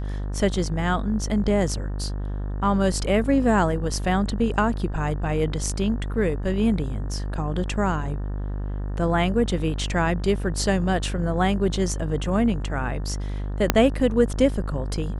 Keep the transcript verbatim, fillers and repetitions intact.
such as mountains and deserts. Almost every valley was found to be occupied by a distinct group of Indians called a tribe. The language of each tribe differed so much from the languages of adjoining tribes that they could with difficulty